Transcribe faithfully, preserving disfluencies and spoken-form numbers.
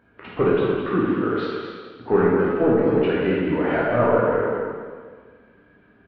Put it to the proof first, according to the formula which I gave you a half hour ago.